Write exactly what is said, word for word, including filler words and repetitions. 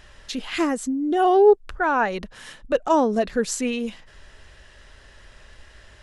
She has no pride, but I'll let her see.